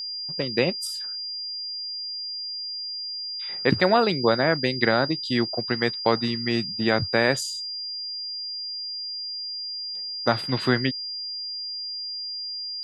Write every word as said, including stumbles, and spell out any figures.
Tem dentes. Ele tem uma língua, né? Bem grande, que o comprimento pode medir até s- na- no formigueiro.